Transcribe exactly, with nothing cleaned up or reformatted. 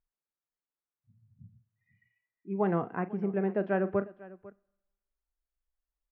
Y bueno, aquí bueno, simplemente otro aeropuerto.